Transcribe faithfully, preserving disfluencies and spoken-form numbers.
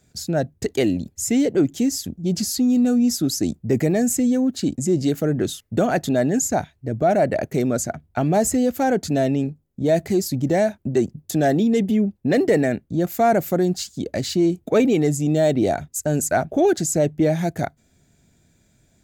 suna ta ƙyalli. Sai ya ɗauke su ya ji sun yi nauyi sosai. Daga nan sai ya wuce zai jefar da su don a tunaninsa dabara da aka yi masa. Amma sai ya fara tunanin ya kai su gida da tunani na biyu. Nan da nan ya fara farin ciki, ashe ƙwai ne na zinariya tsantsa. Kowace safiya haka